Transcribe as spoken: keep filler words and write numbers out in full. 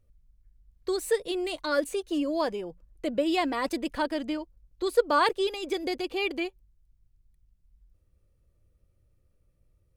तुस इन्ने आलसी की होआ दे ओ ते बेहियै मैच दिक्खा करदे ओ? तुस बाह्‌र की नेईं जंदे ते खेढदे?